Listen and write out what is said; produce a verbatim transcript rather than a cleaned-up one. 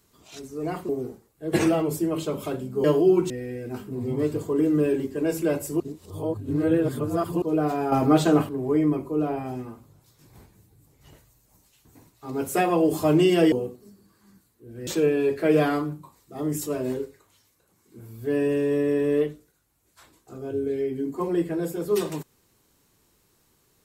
אז אנחנו, הם כולם עושים עכשיו חגיגות. ירות, אנחנו באמת יכולים להיכנס לעצבות. נדמה לי לחזור כל מה שאנחנו רואים על כל המצב הרוחני היום שקיים בעם ישראל, ו... אבל במקום להיכנס לעצבות אנחנו